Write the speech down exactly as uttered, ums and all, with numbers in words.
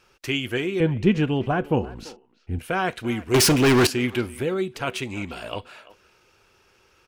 T V and digital platforms. In fact, we recently received a very touching email